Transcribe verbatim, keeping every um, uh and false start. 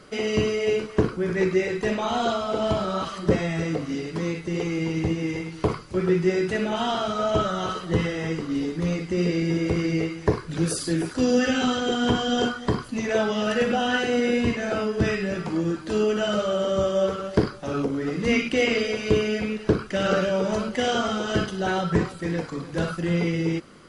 وبدأت مع أحلامي وبدأت مع أحلامي دوس في الكورة سنين وأربعين أول بطولة أول جيم كارون كات لعبت في الكوب دافري